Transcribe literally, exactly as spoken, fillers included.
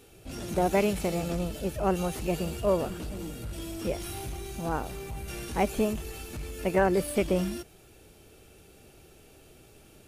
The wedding ceremony is almost getting over. Yes, wow. I think the girl is sitting